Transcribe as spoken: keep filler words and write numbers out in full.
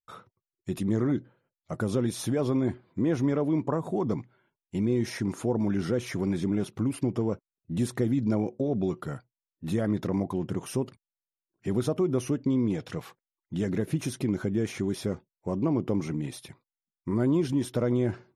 Эти миры оказались связаны межмировым проходом, имеющим форму лежащего на Земле сплюснутого дисковидного облака диаметром около трехсот и высотой до сотни метров, географически находящегося в одном и том же месте. На нижней стороне